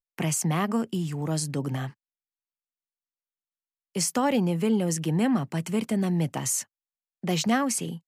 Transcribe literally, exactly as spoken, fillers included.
prasmego į jūros dugną. Istorinį Vilniaus gimimą patvirtina mitas. Dažniausiai